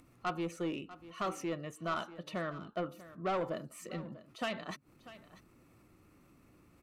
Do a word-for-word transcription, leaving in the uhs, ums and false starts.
obviously, obviously halcyon is not halcyon a term not of a term relevance, relevance in China. China.